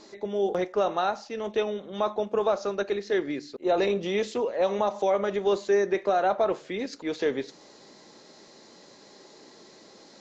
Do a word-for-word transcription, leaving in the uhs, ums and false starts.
como reclamar se não tem um, uma comprovação daquele serviço. E além disso, é uma forma de você declarar para o fisco que o serviço